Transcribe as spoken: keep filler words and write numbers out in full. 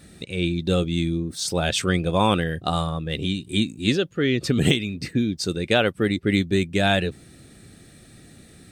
A E W slash Ring of Honor. Um, and he, he he's a pretty intimidating dude. So they got a pretty, pretty big guy to